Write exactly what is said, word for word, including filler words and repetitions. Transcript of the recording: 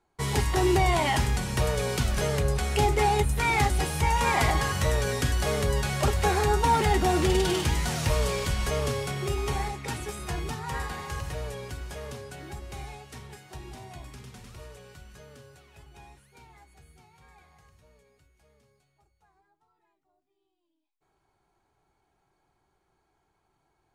Responder. ¿Qué deseas hacer? Por favor, algo di. Dime acaso está mal. No dejes responder. ¿Qué deseas hacer? Por favor, algo di.